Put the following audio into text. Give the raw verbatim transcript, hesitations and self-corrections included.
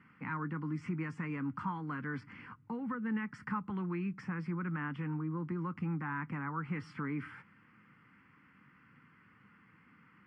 Our W C B S A M call letters. Over the next couple of weeks, as you would imagine, we will be looking back at our history.